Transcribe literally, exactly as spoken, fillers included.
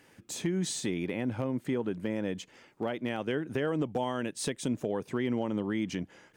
two seed and home field advantage right now. They're they're in the barn at six and four, three and one in the region.